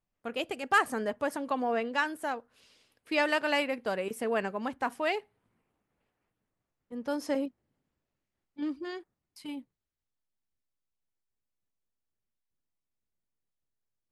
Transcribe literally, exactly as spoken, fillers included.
Porque viste que pasan, después son como venganza. Fui a hablar con la directora y dice, bueno, como esta fue, entonces, ujú, sí.